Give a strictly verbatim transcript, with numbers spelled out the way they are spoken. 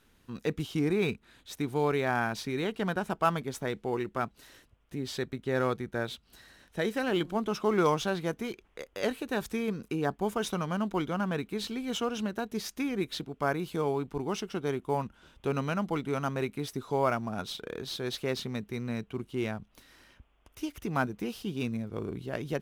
επιχειρεί στη Βόρεια Συρία και μετά θα πάμε και στα υπόλοιπα της επικαιρότητας. Θα ήθελα λοιπόν το σχόλιο σας, γιατί έρχεται αυτή η απόφαση των ΗΠΑ λίγες ώρες μετά τη στήριξη που παρήχε ο Υπουργός Εξωτερικών των ΗΠΑ στη χώρα μας σε σχέση με την Τουρκία. Τι εκτιμάτε, τι έχει γίνει εδώ, για, για,